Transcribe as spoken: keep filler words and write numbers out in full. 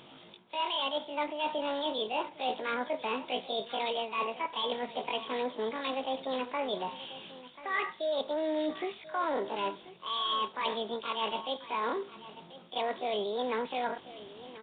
पहले एडिशनल का सीजन ये vidare, तो इतना हो सकता है, perché c'è voglio dare sapere, você praticamente nunca mais vai ter isso na sua vida. Só que tem muitos contras. É, pode desencadear depressão, pelo que eu li, não chegou